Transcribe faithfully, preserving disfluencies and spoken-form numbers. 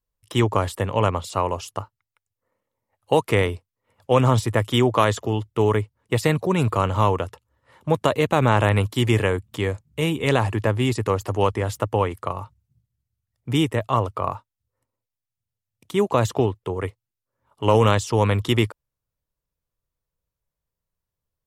kiukaisten olemassaolosta. Okei, onhan sitä kiukaiskulttuuri ja sen kuninkaan haudat, mutta epämääräinen kiviröykkiö ei elähdytä viisitoistavuotiasta poikaa. Viite alkaa. Kiukaiskulttuuri. Lounais-Suomen kivi